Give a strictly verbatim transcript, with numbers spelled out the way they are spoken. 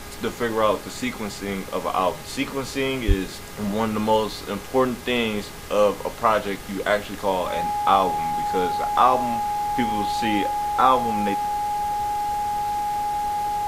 to figure out the sequencing of an album. Sequencing is one of the most important things of a project you actually call an album, because an album, people see album, they